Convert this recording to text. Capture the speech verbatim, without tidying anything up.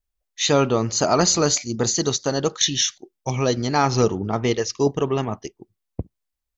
Sheldon se ale s Leslie brzy dostane do křížku ohledně názorů na vědeckou problematiku.